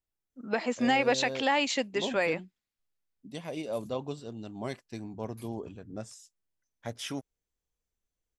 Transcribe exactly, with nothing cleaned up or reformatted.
بحيث انها يبقى آه شكلها يشد شوية. ممكن. دي حقيقة، وده جزء من الماركتينج برضو اللي الناس هتشوف